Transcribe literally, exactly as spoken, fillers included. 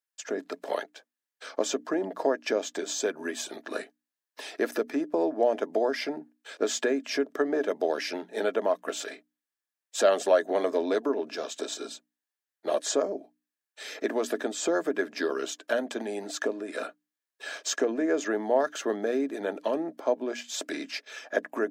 Straight to the point. A Supreme Court justice said recently, "If the people want abortion, the state should permit abortion in a democracy." Sounds like one of the liberal justices. Not so. It was the conservative jurist Antonin Scalia. Scalia's remarks were made in an unpublished speech at Gregorian